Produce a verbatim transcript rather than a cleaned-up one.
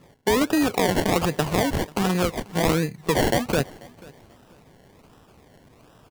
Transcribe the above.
We're looking at also at the house, and for the subject